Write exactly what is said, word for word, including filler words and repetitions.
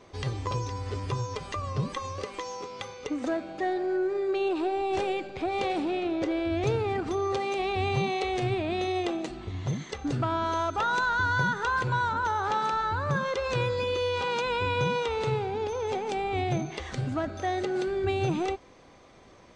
वतन में है ठहरे हुए बाबा हमारे लिए, वतन में है